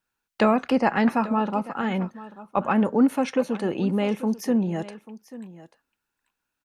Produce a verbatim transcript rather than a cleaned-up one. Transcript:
Dort geht er einfach mal drauf ein, ob eine unverschlüsselte E-Mail funktioniert.